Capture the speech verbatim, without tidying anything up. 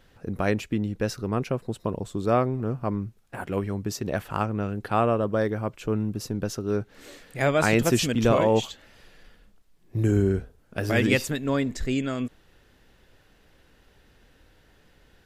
In beiden Spielen die bessere Mannschaft, muss man auch so sagen. Ne? Haben, ja, glaube ich, auch ein bisschen erfahreneren Kader dabei gehabt, schon ein bisschen bessere ja, aber Einzelspieler auch. Nö. Also Weil ich, jetzt mit neuen Trainern